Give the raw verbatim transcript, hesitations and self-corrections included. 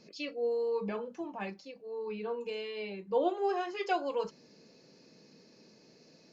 밝히고 명품 밝히고 이런 게 너무 현실적으로